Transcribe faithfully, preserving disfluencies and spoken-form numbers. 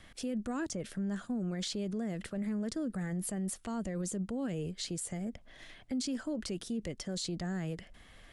She had brought it from the home where she had lived when her little grandson's father was a boy, she said, and she hoped to keep it till she died.